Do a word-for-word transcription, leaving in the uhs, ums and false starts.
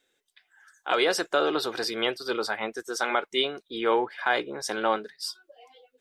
Había aceptado los ofrecimientos de los agentes de San Martín y O'Higgins en Londres.